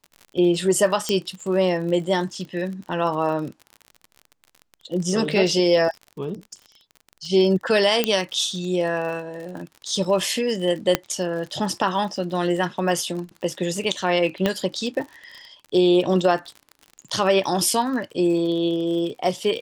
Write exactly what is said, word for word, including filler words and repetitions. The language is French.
Et je voulais savoir si tu pouvais euh, m'aider un petit peu. Alors, euh, disons Euh, que d'ac- j'ai euh, Oui. j'ai une collègue qui, euh, qui refuse d'être d'être, euh, transparente dans les informations parce que je sais qu'elle travaille avec une autre équipe et on doit t- travailler ensemble et elle fait